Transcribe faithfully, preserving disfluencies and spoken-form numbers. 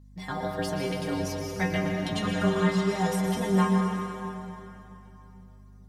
hell for somebody that kills pregnant women and children. Oh gosh, yes. I can imagine.